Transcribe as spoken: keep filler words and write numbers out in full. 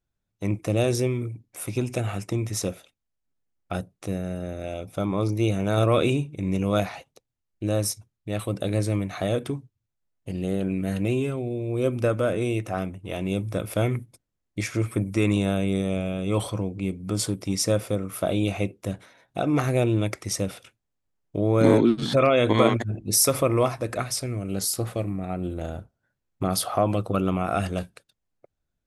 انت لازم في كلتا الحالتين تسافر. هت فاهم قصدي؟ يعني انا رأيي ان الواحد لازم ياخد اجازة من حياته اللي هي المهنية، ويبدأ بقى ايه يتعامل، يعني يبدأ فاهم يشوف الدنيا، ي- يخرج يتبسط يسافر في اي حتة. اهم حاجة انك تسافر. ما هو وانت بص- رأيك بقى، آه، السفر لوحدك احسن ولا السفر مع ال... مع صحابك ولا مع اهلك؟